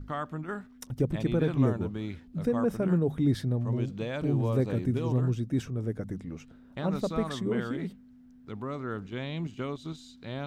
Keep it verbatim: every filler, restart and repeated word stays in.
Και από εκεί πέρα επιλέγω. Δεν με θα με ενοχλήσει να μου πούν δέκα τίτλους, να μου ζητήσουν δέκα τίτλους. Αν θα παίξει ή όχι.